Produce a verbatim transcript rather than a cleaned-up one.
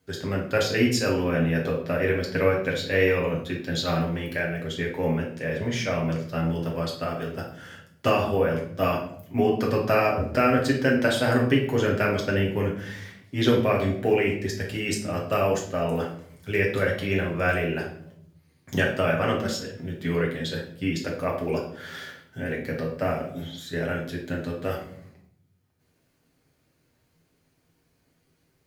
Tästä mä tässä itse luen, ja tota, ilmeisesti Reuters ei ole sitten saanut minkäännäköisiä kommentteja esimerkiksi Xiaomilta tai muilta vastaavilta tahoilta. Mutta tota, tää nyt sitten, tässähän on pikkusen tämmöistä niin kuin isompaakin poliittista kiistaa taustalla Liettuan ja Kiinan välillä. Ja Taiwan on tässä nyt juurikin se kiistakapula. Eli tota, siellä nyt sitten tota,